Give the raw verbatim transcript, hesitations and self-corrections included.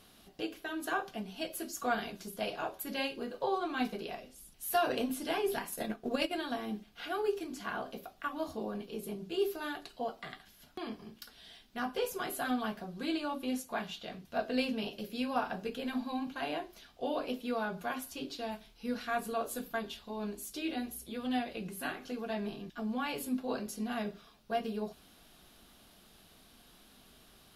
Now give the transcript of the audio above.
big thumbs up and hit subscribe to stay up to date with all of my videos. So in today's lesson, we're going to learn how we can tell if our horn is in B flat or F. Hmm. Now this might sound like a really obvious question, but believe me, if you are a beginner horn player or if you are a brass teacher who has lots of French horn students, you'll know exactly what I mean and why it's important to know whether your